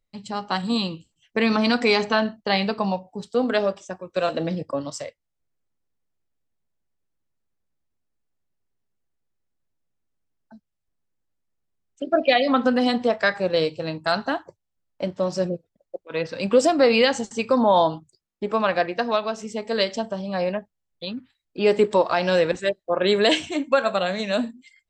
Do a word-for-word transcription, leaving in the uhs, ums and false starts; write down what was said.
echado tajín. Pero me imagino que ya están trayendo como costumbres o quizá culturas de México, no sé. Sí, porque hay un montón de gente acá que le, que le encanta, entonces me gusta por eso. Incluso en bebidas así como tipo margaritas o algo así, sé que le echan tajín, hay una tajín, y yo tipo, ay no, debe ser horrible. Bueno, para mí, ¿no?